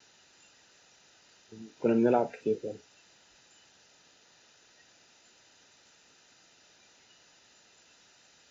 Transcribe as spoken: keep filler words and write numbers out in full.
كنا بنلعب كتير برضه.